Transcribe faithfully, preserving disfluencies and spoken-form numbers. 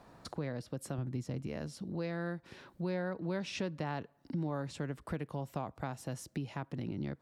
squares with some of these ideas? Where, where, where should that more sort of critical thought process be happening in your